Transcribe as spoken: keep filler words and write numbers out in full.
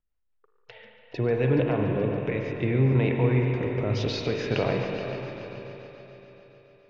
Dyw e ddim yn amlwg beth yw neu oedd pwrpas y strwythurau.